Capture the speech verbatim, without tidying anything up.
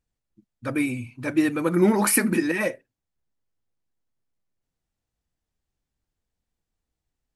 ده بي ده بيبقى مجنون اقسم بالله.